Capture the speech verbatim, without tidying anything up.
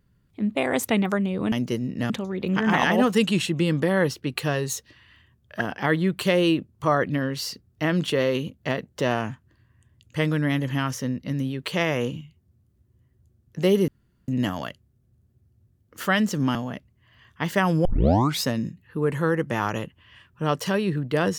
Embarrassed, I never knew. And I didn't know. Until reading your novel. I, I don't think you should be embarrassed because uh, our U K partners, M J at uh, Penguin Random House in, in the U K, they didn't know it. Friends of mine know it. I found one person who had heard about it, but I'll tell you who does